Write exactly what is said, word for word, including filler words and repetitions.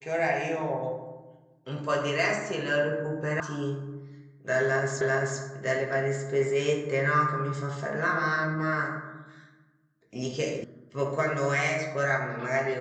che ora io ho un po' di resti li ho recuperati dalla, sulla, dalle varie spesette, no, che mi fa fare la mamma. Gli chiedo, quando esco ora magari